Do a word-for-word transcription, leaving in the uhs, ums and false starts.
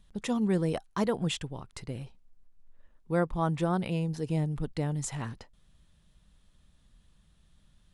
But John, really, I don't wish to walk today." Whereupon John Ames again put down his hat.